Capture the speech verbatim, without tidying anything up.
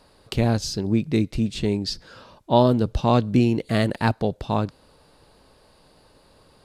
podcasts and weekday teachings on the Podbean and Apple Podcasts.